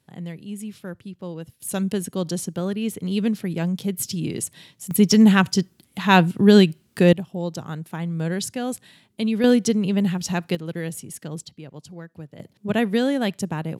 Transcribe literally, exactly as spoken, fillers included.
and they're easy for people with some physical disabilities and even for young kids to use, since they didn't have to have really good hold on fine motor skills, and you really didn't even have to have good literacy skills to be able to work with it. What I really liked about it